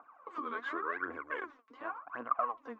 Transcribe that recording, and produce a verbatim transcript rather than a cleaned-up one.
for the next Red Raider hit, man. Yeah, I don't, I don't think